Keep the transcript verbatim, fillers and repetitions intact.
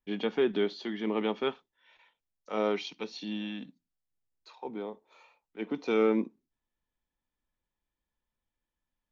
J'ai déjà fait de ceux que j'aimerais bien faire. Euh, je sais pas si... Trop bien. Mais écoute, euh,